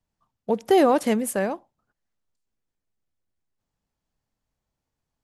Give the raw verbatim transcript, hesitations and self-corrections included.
어때요? 재밌어요?